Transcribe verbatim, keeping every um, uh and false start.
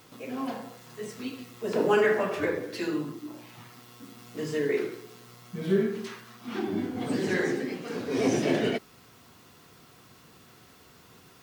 came home this week. It was a wonderful trip to Missouri. Missouri? Missouri.